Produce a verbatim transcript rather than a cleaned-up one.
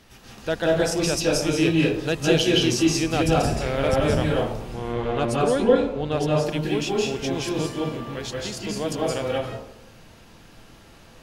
Так как мы сейчас ввели на те же двенадцать размеров надстрой, у нас внутри площадь получилось почти сто двадцать квадратов.